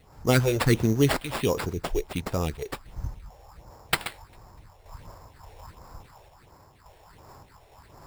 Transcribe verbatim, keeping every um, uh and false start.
rather than taking risky shots at a twitchy target.